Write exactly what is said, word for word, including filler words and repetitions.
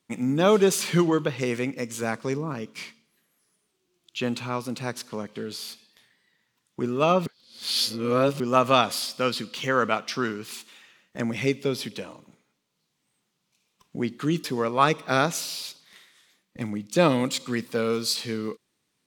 Notice who we're behaving exactly like. Gentiles and tax collectors. We love, we love us, those who care about truth, and we hate those who don't. We greet who are like us, and we don't greet those who